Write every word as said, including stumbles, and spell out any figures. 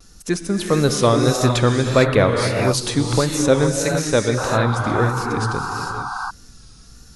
Distance from the Sun as determined by Gauss was two point seven six seven times the Earth's distance.